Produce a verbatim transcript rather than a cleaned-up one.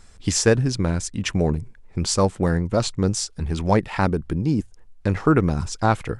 He said his Mass each morning, himself wearing vestments and his white habit beneath, and heard a Mass after.